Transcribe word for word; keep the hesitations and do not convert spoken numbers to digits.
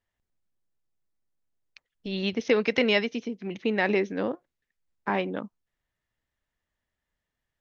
Y de- según que tenía dieciséis mil finales, ¿no? Ay, no.